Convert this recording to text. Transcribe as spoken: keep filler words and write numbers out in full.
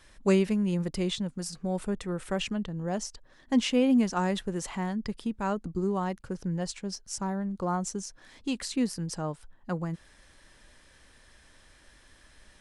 waving the invitation of Missus Morpher to refreshment and rest, and shading his eyes with his hand to keep out the blue-eyed Clytemnestra's siren glances, he excused himself and went